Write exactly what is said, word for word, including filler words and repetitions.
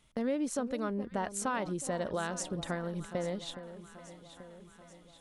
There may be something on that side, he said at last when Tarling had finished.